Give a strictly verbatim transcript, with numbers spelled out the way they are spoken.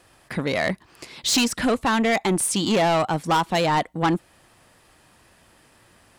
career. She's co-founder and C E O of Lafayette one